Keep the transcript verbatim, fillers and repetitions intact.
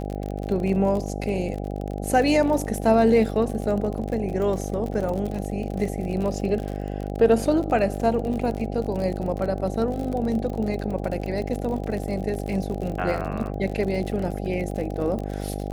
tuvimos que, sabíamos que estaba lejos, estaba un poco peligroso, pero aún así decidimos ir, pero solo para estar un ratito con él, como para pasar un momento con él, como para que vea que estamos presentes en su cumpleaños, ah. ya que había hecho una fiesta y todo.